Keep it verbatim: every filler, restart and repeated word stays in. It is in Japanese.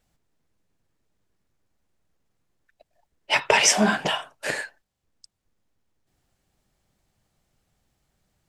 やっぱりそうなんだ。